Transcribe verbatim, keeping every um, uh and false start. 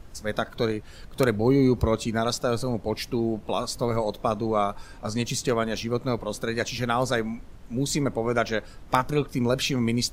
sveta, ktoré, ktoré bojujú proti narastajúcemu počtu plastového odpadu a, a znečisťovania životného prostredia. Čiže naozaj musíme povedať, že patril k tým lepším ministrom